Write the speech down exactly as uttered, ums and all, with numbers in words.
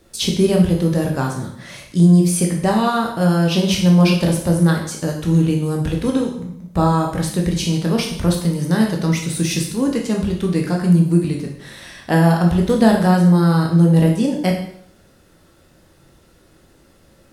четыре амплитуды оргазма. И не всегда э, женщина может распознать э, ту или иную амплитуду по простой причине того, что просто не знает о том, что существуют эти амплитуды и как они выглядят. Э, амплитуда оргазма номер один – это